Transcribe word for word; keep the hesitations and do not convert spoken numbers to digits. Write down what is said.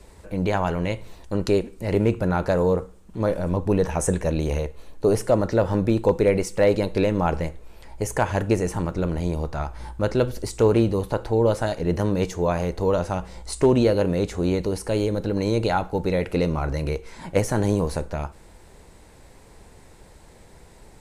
India वालों ने उनके रिमिक बनाकर और मकबूलियत हासिल कर ली है। तो इसका मतलब हम भी कॉपीराइट स्ट्राइक या क्लेम मार दें, इसका हरगिज़ ऐसा मतलब नहीं होता। मतलब स्टोरी दोस्तों थोड़ा सा रिदम मैच हुआ है, थोड़ा सा स्टोरी अगर मैच हुई है तो इसका ये मतलब नहीं है कि आप कॉपीराइट क्लेम मार देंगे, ऐसा नहीं हो सकता।